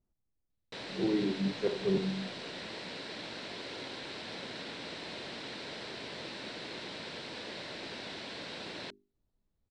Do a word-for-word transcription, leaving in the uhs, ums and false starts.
Oui, exactement.